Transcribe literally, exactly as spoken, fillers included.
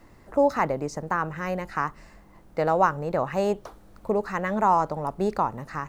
ครู่ค่ะเดี๋ยวดิฉันตามให้นะคะเดี๋ยวระหว่างนี้เดี๋ยวให้คุณลูกค้านั่งรอตรงล็อบบี้ก่อนนะคะ